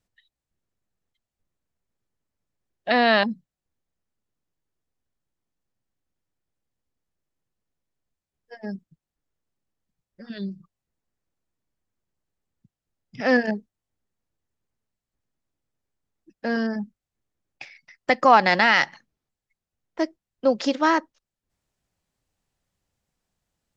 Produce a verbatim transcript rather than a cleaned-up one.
เออเอออืมเออเออแต่ก่อนน่ะน่ะถ้าหนูคิดว่า